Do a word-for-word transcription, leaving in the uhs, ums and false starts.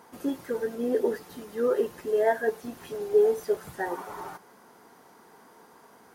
Il a été tourné au studio Éclair d'Épinay-sur-Seine.